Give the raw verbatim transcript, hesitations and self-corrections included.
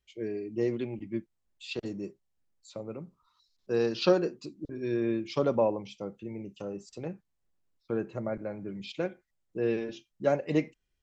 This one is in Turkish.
e, devrim gibi şeydi sanırım. E, şöyle e, şöyle bağlamışlar filmin hikayesini. Şöyle temellendirmişler. E, yani elektrik